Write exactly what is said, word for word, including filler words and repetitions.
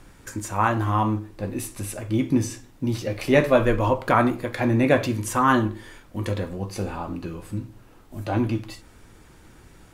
Zahlen haben, dann ist das Ergebnis nicht erklärt, weil wir überhaupt gar, nicht, gar keine negativen Zahlen unter der Wurzel haben dürfen. Und dann gibt